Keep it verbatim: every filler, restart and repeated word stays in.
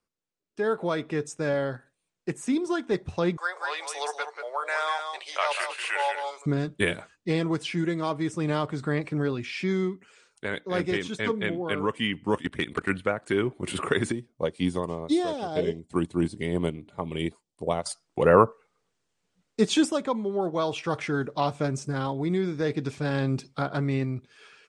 Derek White gets there. It seems like they play Grant Williams a little bit more now, and he helps with the ball movement. Yeah, and with shooting, obviously now because Grant can really shoot. And, like and it's Peyton, just and, a more and, and rookie rookie Peyton Pritchard's back too, which is crazy. Like he's on a yeah hitting three threes a game, and how many the last whatever. It's just like a more well structured offense now. We knew that they could defend. I, I mean,